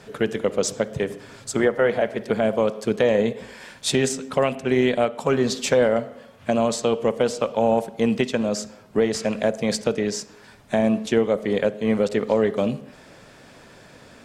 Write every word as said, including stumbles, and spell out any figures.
critical perspective. So we are very happy to have her today. She is currently a Collins Chair and also Professor of Indigenous Race and Ethnic Studies and Geography at the University of Oregon.